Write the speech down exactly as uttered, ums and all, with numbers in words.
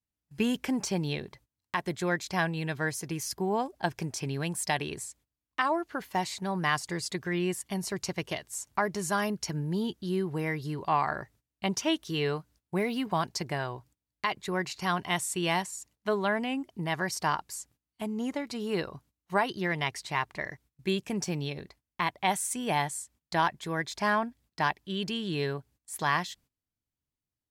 Be continued at the Georgetown University School of Continuing Studies. Our professional master's degrees and certificates are designed to meet you where you are and take you where you want to go. At Georgetown S C S, the learning never stops, and neither do you. Write your next chapter. Be continued at scs.georgetown.edu slash